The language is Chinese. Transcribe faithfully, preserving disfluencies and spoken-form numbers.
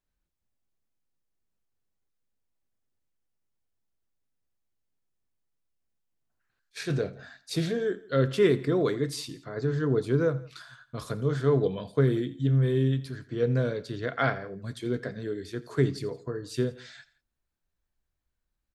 是的，其实呃，这也给我一个启发，就是我觉得，呃，很多时候我们会因为就是别人的这些爱，我们会觉得感觉有一些愧疚，或者一些